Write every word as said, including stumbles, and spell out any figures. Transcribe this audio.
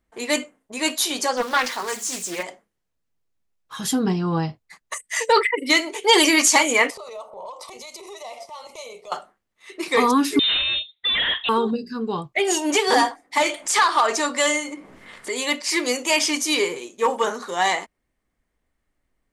一个一个剧叫做《漫长的季节》，好像没有哎。我感觉那个就是前几年特别火，我感觉就有点像那个那个啊，是剧。啊，我没看过。哎，你你这个还恰好就跟一个知名电视剧有吻合哎。